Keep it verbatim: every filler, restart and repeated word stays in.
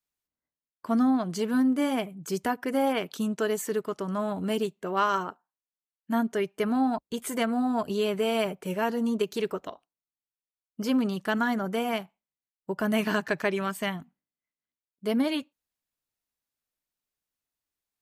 この自分で自宅で筋トレすることのメリットは、なんといってもいつでも家で手軽にできること。ジムに行かないのでお金がかかりません。デメリット